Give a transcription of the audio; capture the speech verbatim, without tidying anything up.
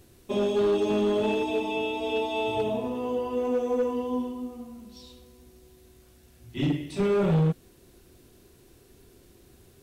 Eternal.